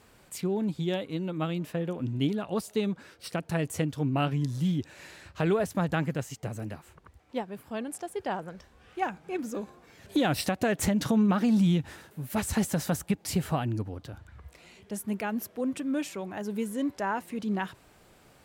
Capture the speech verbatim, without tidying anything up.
hier in Marienfelde und Nele aus dem Stadtteilzentrum Marili. Hallo erstmal, danke, dass ich da sein darf. Ja, wir freuen uns, dass Sie da sind. Ja, ebenso. Ja, Stadtteilzentrum Marili. Was heißt das? Was gibt es hier für Angebote? Das ist eine ganz bunte Mischung. Also wir sind da für die Nachbarn